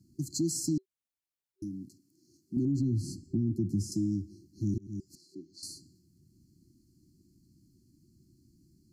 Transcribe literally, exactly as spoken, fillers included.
I've just seen and Moses wanted to see his face.